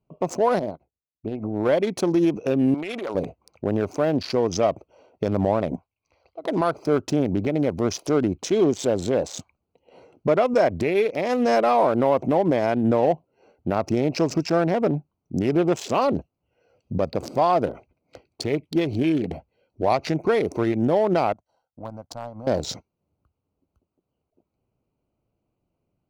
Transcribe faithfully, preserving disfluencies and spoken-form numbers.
beforehand, being ready to leave immediately when your friend shows up in the morning. Look at Mark thirteen, beginning at verse thirty-two, says this, "But of that day and that hour knoweth no man, no, not the angels which are in heaven, neither the Son, but the Father. Take ye heed, watch and pray, for ye know not when the time is."